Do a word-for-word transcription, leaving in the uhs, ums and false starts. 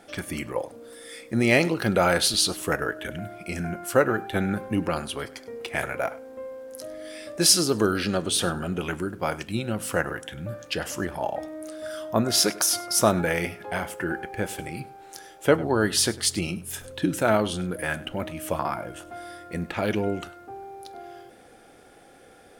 Cathedral in the Anglican Diocese of Fredericton in Fredericton, New Brunswick, Canada. This is a version of a sermon delivered by the Dean of Fredericton, Jeffrey Hall, on the sixth Sunday after Epiphany, February sixteenth, two thousand twenty-five, entitled